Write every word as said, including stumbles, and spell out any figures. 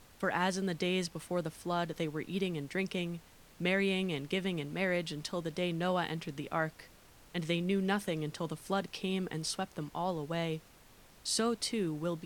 For as in the days before the flood they were eating and drinking, marrying and giving in marriage until the day Noah entered the ark, and they knew nothing until the flood came and swept them all away, so too will